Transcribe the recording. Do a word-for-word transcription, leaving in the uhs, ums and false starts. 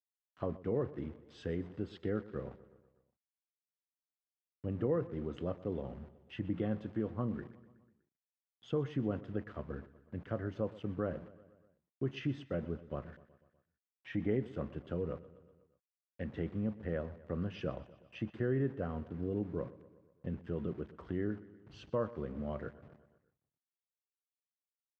How Dorothy Saved the Scarecrow. When Dorothy was left alone, she began to feel hungry. So she went to the cupboard and cut herself some bread, which she spread with butter. She gave some to Toto, and taking a pail from the shelf, she carried it down to the little brook and filled it with clear, sparkling water.